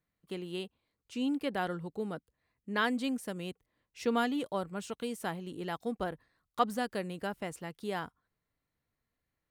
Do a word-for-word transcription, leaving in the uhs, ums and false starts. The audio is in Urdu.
کے لیے چین کے دارالحکومت نانجنگ سمیت شمالی اور مشرقی ساحلی علاقوں پر قبضہ کرنے کا فیصلہ کیا ۔